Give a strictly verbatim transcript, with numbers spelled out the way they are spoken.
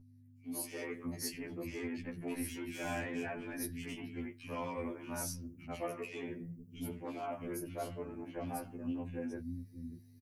no sé, conociendo que me purifica el alma, el espíritu y todo lo demás. Aparte que no es por nada, pero estar por nunca más, pero no perder.